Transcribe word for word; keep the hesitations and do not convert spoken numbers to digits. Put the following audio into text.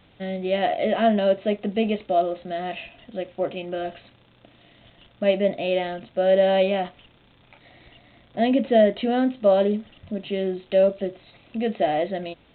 And yeah, it, I don't know, it's like the biggest bottle of Smash. It's like fourteen bucks. Might have been eight ounce, but uh, yeah. I think it's a two ounce bottle, which is dope. It's good size. I mean,